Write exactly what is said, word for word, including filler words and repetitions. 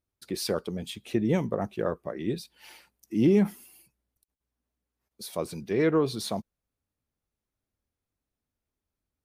que certamente queriam branquear o país, e os fazendeiros de São